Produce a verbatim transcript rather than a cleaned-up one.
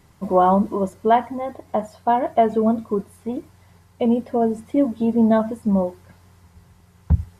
The ground was blackened as far as one could see, and it was still giving off smoke.